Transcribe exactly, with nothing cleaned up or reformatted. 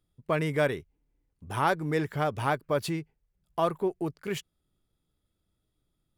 पनि गरे, भाग मिल्खा भागपछि अर्को उत्कृष्ट